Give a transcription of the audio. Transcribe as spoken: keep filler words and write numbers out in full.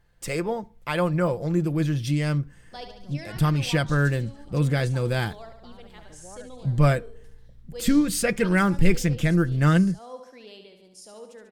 Table? I don't know. Only the Wizards G M, like, Tommy Shepard, and those guys know that. But two second round picks and Kendrick Nunn. So creative and so